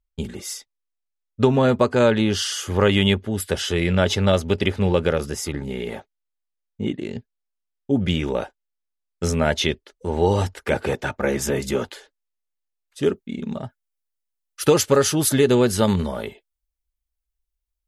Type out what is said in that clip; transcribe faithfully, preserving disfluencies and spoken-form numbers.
снились. Думаю, пока лишь в районе пустоши, иначе нас бы тряхнуло гораздо сильнее. Или убило. Значит, вот как это произойдет. Терпимо. Что ж, прошу следовать за мной.